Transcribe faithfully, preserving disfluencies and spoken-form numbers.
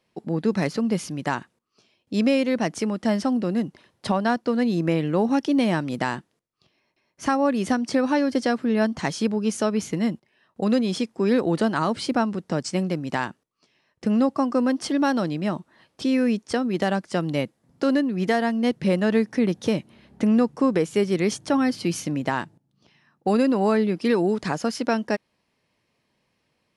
모두 발송됐습니다. 이메일을 받지 못한 성도는 전화 또는 이메일로 확인해야 합니다. 사월 이삼칠 화요제자 훈련 다시 보기 서비스는 오는 이십구일 오전 아홉 시 반부터 진행됩니다. 등록 헌금은 칠만 원이며 티유이 점 위다락 점 넷 또는 위다락넷 배너를 클릭해 등록 후 메시지를 시청할 수 있습니다. 오는 오월 육일 오후 다섯 시 반까지